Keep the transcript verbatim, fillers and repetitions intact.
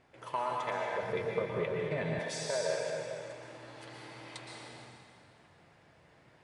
Contact with the appropriate pin to set it.